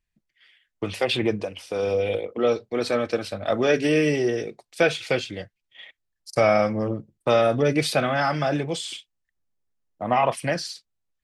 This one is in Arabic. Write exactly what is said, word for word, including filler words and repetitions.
كنت فاشل جدا في اولى اولى ثانوي وتانية ثانوي. ابويا جه، كنت فاشل فاشل يعني. ف... فابويا جه في ثانويه عامه قال لي بص، انا اعرف ناس